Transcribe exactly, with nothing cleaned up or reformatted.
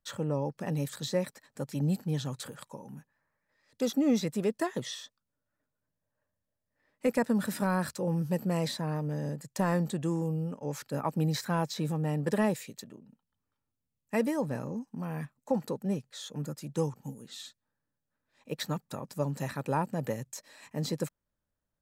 is gelopen en heeft gezegd dat hij niet meer zou terugkomen. Dus nu zit hij weer thuis. Ik heb hem gevraagd om met mij samen de tuin te doen of de administratie van mijn bedrijfje te doen. Hij wil wel, maar komt tot niks, omdat hij doodmoe is. Ik snap dat, want hij gaat laat naar bed en zit er